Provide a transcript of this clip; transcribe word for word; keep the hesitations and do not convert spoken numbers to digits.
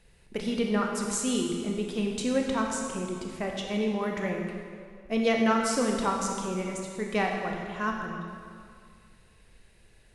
But he did not succeed, and became too intoxicated to fetch any more drink, and yet not so intoxicated as to forget what had happened.